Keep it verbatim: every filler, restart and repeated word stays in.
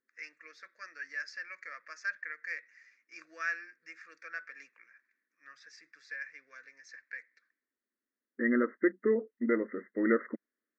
E incluso cuando ya sé lo que va a pasar, creo que igual disfruto la película. No sé si tú seas igual en ese aspecto. En el aspecto de los spoilers,